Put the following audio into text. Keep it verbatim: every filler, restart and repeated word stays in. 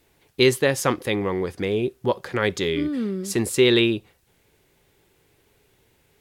Is there something wrong with me? What can I do? Mm. Sincerely,